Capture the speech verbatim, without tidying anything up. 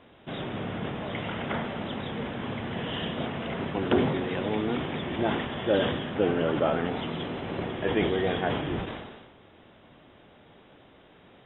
Want to redo the other one then? No, that doesn't really bother me. I think we're going to have to